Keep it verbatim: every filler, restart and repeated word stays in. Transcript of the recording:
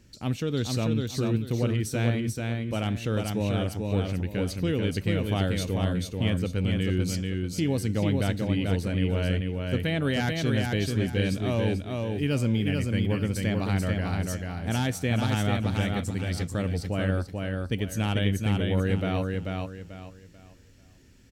I'm sure there's I'm some sure there's truth some to what he's saying, saying, but I'm sure but it's blown out of proportion because clearly it became a firestorm. He ends up in the news. He wasn't going back to the Eagles anyway. The fan reaction has basically been, oh, he doesn't mean anything. We're going to stand behind our guys. And I stand behind Malcolm Jenkins. I think he's an incredible player. I think it's not anything to worry about.